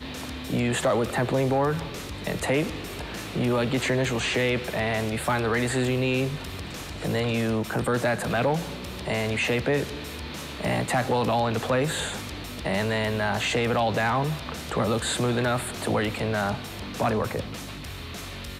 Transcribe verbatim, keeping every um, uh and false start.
You start with templating board and tape. You uh, get your initial shape and you find the radiuses you need, and then you convert that to metal and you shape it and tack weld it all into place, and then uh, shave it all down to where it looks smooth enough to where you can uh, bodywork it.